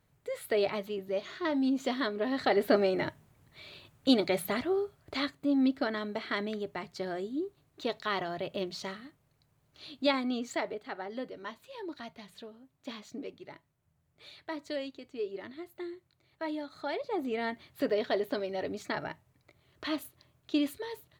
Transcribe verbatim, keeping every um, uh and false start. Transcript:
دوستای عزیز همیشه همراه خاله سمینا، این قصه رو تقدیم میکنم به همه بچه‌هایی که قرار امشب یعنی شب تولد مسیح مقدس رو جشن بگیرن. بچه‌هایی که توی ایران هستن و یا خارج از ایران صدای خاله سمینا رو میشنون. پس کریسمس